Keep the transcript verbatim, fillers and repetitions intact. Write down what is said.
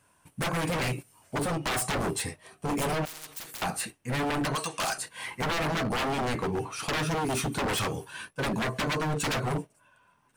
দেখো এখানে প্রথম পাঁচটা বলছে, তো এর পাঁচ, এর মানটা কত পাঁচ। এবার আমরা গড় নির্ণয় করবো, সরাসরি এই সূত্রে বসাবো। তাহলে গড়টা কত হচ্ছে দেখো